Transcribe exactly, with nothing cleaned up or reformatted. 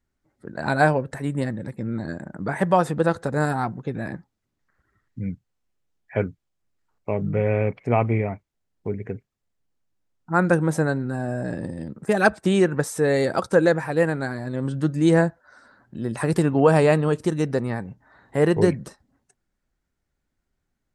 على القهوه بالتحديد يعني، لكن آه، بحب اقعد في البيت اكتر ان انا العب وكده يعني. مم. حلو. طب مم. آه، بتلعب ايه يعني؟ قول لي كده. عندك مثلا آه، في العاب كتير، بس آه، اكتر لعبه حاليا انا يعني مشدود ليها، للحاجات اللي جواها يعني، وهي كتير جدا يعني، هي ريد قول لي. ديد.